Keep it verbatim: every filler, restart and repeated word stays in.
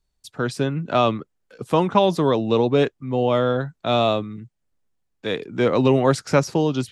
person. Um, phone calls were a little bit more, um, they, they're a little more successful just